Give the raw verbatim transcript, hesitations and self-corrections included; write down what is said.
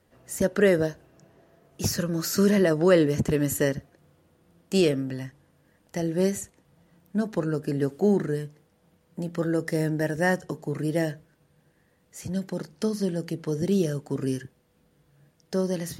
Se aprueba y su hermosura la vuelve a estremecer. Tiembla, tal vez no por lo que le ocurre, ni por lo que en verdad ocurrirá, sino por todo lo que podría ocurrir, todas las